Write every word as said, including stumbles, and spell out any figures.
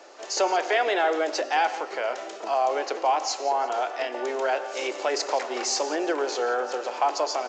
So my family and I, we went to Africa, uh, we went to Botswana, and we were at a place called the Salinda Reserve. There was a hot sauce on